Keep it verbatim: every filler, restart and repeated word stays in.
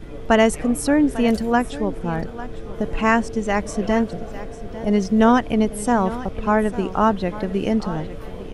But as concerns the intellectual part, the past is accidental, and is not in itself a part of the object of the intellect.